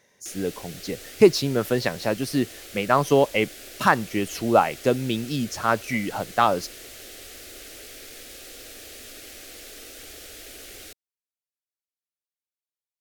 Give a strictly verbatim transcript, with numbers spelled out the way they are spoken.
私的空间，可以请你们分享一下，就是每当说哎判决出来跟民意差距很大的时候，